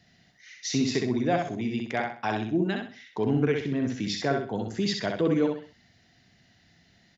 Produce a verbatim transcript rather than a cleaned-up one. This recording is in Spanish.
sin seguridad jurídica alguna, con un régimen fiscal confiscatorio